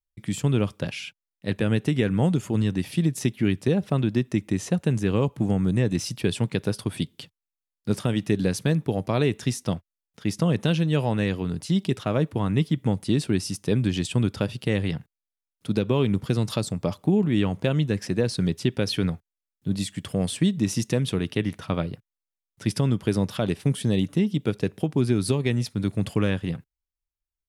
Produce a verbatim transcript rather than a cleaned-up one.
l'exécution de leurs tâches. Elle permet également de fournir des filets de sécurité afin de détecter certaines erreurs pouvant mener à des situations catastrophiques. Notre invité de la semaine pour en parler est Tristan. Tristan est ingénieur en aéronautique et travaille pour un équipementier sur les systèmes de gestion de trafic aérien. Tout d'abord, il nous présentera son parcours lui ayant permis d'accéder à ce métier passionnant. Nous discuterons ensuite des systèmes sur lesquels il travaille. Tristan nous présentera les fonctionnalités qui peuvent être proposées aux organismes de contrôle aérien.